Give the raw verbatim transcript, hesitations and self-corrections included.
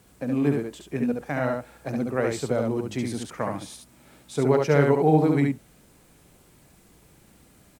and live it in the power and the grace of our Lord Jesus Christ. So watch over all that we